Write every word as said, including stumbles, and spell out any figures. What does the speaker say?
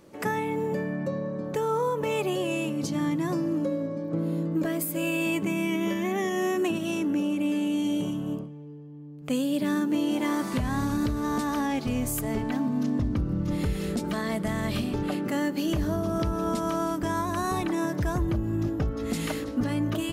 तो मेरे जानम बसे दिल में मेरे, तेरा मेरा प्यार सनम वादा है कभी होगा न कम बनके।